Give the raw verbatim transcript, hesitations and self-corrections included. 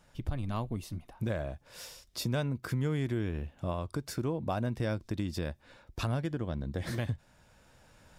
비판이 나오고 있습니다. 네, 지난 금요일을 어, 끝으로 많은 대학들이 이제 방학에 들어갔는데 네.